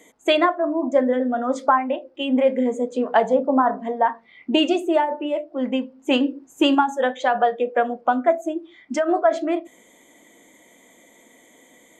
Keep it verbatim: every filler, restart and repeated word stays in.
सेना प्रमुख जनरल मनोज पांडे, केंद्रीय गृह सचिव अजय कुमार भल्ला, डीजी सीआरपीएफ कुलदीप सिंह, सीमा सुरक्षा बल के प्रमुख पंकज सिंह, जम्मू कश्मीर